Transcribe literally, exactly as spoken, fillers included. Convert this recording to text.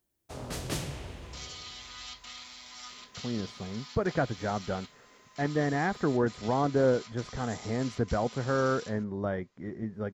Cleanest flame, but it got the job done. And then afterwards, Ronda just kind of hands the belt to her, and like, it, it, like